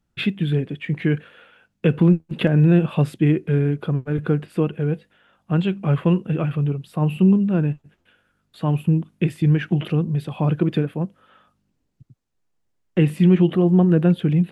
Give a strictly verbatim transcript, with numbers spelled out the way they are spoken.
eşit düzeyde. Çünkü Apple'ın kendine has bir e, kamera kalitesi var, evet. Ancak iPhone, e, iPhone diyorum, Samsung'un da hani Samsung S yirmi beş Ultra mesela harika bir telefon. S yirmi beş Ultra almam, neden söyleyeyim?